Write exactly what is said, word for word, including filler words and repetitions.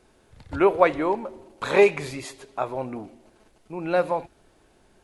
Le royaume préexiste avant nous. Nous ne l'inventons pas.